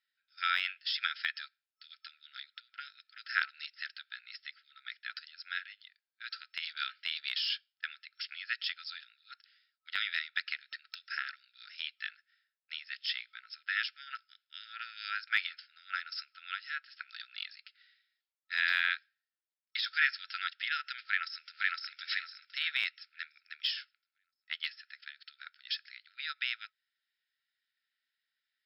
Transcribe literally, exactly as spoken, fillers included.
Ha én simán feltöltöttem volna a YouTube-ra, akkor ott három-négyszer többen nézték volna meg, tehát hogy ez már egy öt-hat éve a tévés tematikus nézettség az olyan volt, hogy amivel mi bekerültünk top háromba a héten nézettségben az adásban, arra ez megjelent volna online, azt mondtam volna, hogy hát ezt nem nagyon nézik. E, és akkor ez volt a nagy pillanat, amikor én azt mondtam, hogy én azt mondtam, hogy felhozom a tévét, nem, nem is egyeztetek velük tovább, hogy esetleg egy újabb évad.